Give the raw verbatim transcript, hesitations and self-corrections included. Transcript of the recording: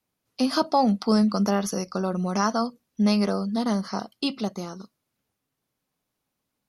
En Japón pudo encontrarse de color morado, negro, naranja y plateado.